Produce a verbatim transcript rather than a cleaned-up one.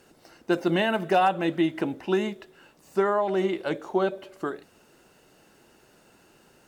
that the man of God may be complete, thoroughly equipped for